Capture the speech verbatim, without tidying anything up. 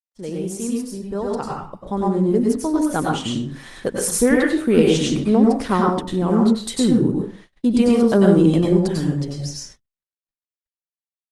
Today seems to be built up upon an invincible assumption that the spirit of creation cannot count beyond two. He deals only in alternatives.